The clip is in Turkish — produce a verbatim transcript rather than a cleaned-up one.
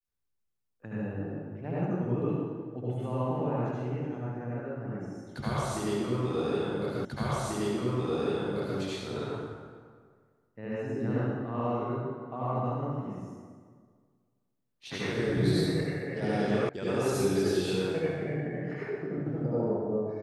Ee, plaka kodu otuz altı o erçeğin karakterlerden hangisidir? Kars geliyordu da ya. Bak, Kars geliyordu da ya. Bakalım şıklara. Erzincan, Ağrı, Ardahan, Kilis. Şaka yapıyorsun. Ya, ya, yalan söylüyorsun şu an. Tamam, tamam.